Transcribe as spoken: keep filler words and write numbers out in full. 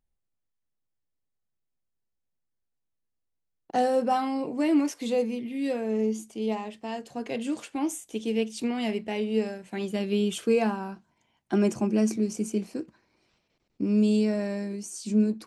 Euh, ben ouais, moi ce que j'avais lu, euh, c'était il y a, je sais pas, trois quatre jours, je pense, c'était qu'effectivement, il n'y avait pas eu, euh, enfin, ils avaient échoué à, à mettre en place le cessez-le-feu. Mais euh, si je me